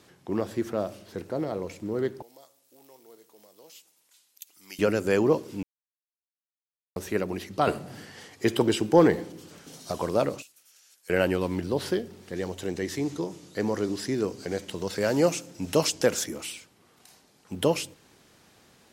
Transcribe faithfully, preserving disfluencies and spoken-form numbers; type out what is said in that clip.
con una cifra cercana a los nueve coma uno, nueve coma dos millones de euros financiera municipal. ¿Esto qué supone? Acordaros, en el año dos mil doce teníamos treinta y cinco, hemos reducido en estos doce años dos tercios. Dos